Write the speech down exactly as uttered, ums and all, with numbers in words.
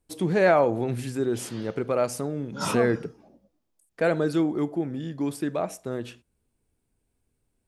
gosto real, vamos dizer assim, a preparação certa. Cara, mas eu, eu comi e gostei bastante.